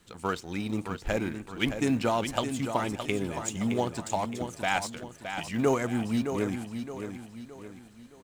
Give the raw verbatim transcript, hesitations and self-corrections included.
versus leading competitors. LinkedIn Jobs helps you find the candidates you want to talk to faster. Did you know every week nearly